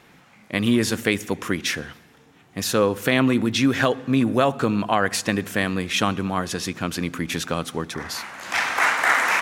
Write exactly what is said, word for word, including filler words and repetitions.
and he is a faithful preacher. And so, family, would you help me welcome our extended family, Sean Dumars, as he comes and he preaches God's word to us.